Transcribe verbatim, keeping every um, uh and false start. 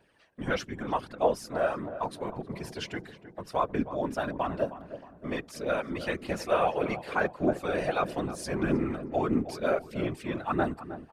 ein Hörspiel gemacht aus einem Augsburger Puppenkiste-Stück, und zwar Bilbo und seine Bande, mit äh, Michael Kessler, Olli Kalkofe, Hella von Sinnen und äh, vielen, vielen anderen